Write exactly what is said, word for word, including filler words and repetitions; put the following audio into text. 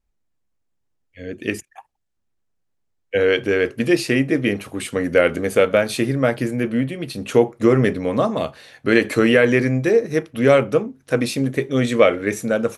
Evet, es Evet, evet. Bir de şey de benim çok hoşuma giderdi. Mesela ben şehir merkezinde büyüdüğüm için çok görmedim onu ama böyle köy yerlerinde hep duyardım. Tabii şimdi teknoloji var. Resimlerde